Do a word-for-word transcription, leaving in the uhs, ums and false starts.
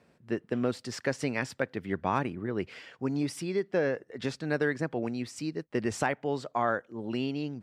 the, the most disgusting aspect of your body, really. When you see that the, just another example, when you see that the disciples are leaning